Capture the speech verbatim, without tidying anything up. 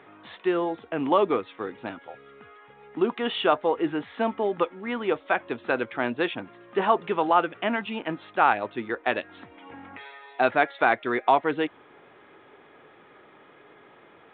stills, and logos, for example. Lucas Shuffle is a simple but really effective set of transitions to help give a lot of energy and style to your edits. F X Factory offers a